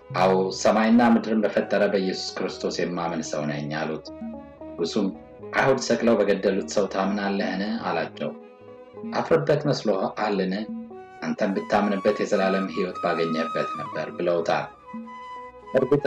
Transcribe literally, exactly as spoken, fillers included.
አው ሰማይና ምድርን በፈጠረ በኢየሱስ ክርስቶስ የማመን ሰው ነኝ አሉት ንጉሡም አይሁድ ሰቅለው በገደሉት ሰው ታምናለህን አላቸው አፍረበት መስሎ አለነ አንተም ብታምንበት የዘላለም ሕይወት ባገኘበት ነበር ብለውታል እርግጥ